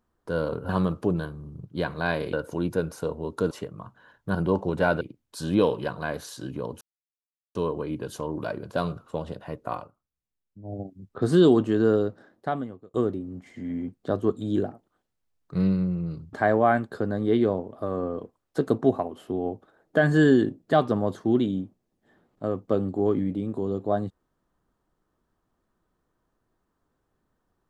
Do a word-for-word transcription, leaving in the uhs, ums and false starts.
的他们不能仰赖的福利政策或各钱嘛，那很多国家的只有仰赖石油作为唯一的收入来源，这样风险太大了。哦，可是我觉得他们有个恶邻居叫做伊朗，嗯，台湾可能也有，呃，这个不好说，但是要怎么处理，呃，本国与邻国的关系？